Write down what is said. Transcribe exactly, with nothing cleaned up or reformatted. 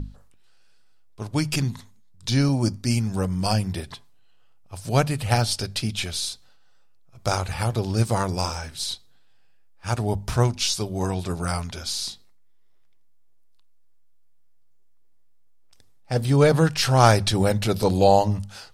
but we can do with being reminded of what it has to teach us about how to live our lives, how to approach the world around us. Have you ever tried to enter the long